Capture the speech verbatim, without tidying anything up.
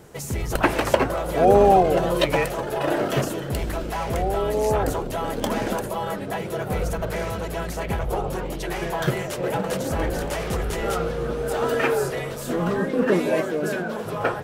오, 이게. 오.